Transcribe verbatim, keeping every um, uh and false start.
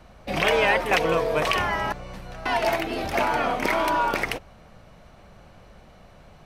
મળીએ આટલા બ્લોગ પછી.